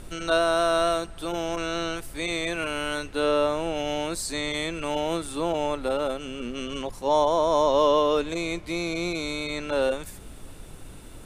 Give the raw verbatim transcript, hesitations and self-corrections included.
جنات الفردوس نزلا خالدين